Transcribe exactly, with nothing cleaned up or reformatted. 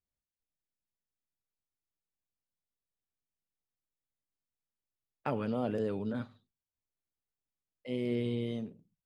Ah, bueno, dale de una. Eh,